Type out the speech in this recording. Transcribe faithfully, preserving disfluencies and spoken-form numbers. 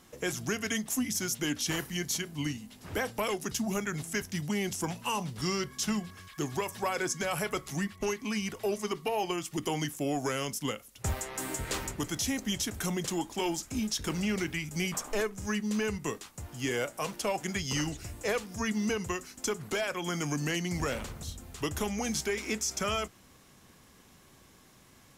as Rivet increases their championship lead. Backed by over two hundred fifty wins from I'm Good Too, the Rough Riders now have a three-point lead over the Ballers with only four rounds left. With the championship coming to a close, each community needs every member, yeah, I'm talking to you, every member to battle in the remaining rounds. But come Wednesday, it's time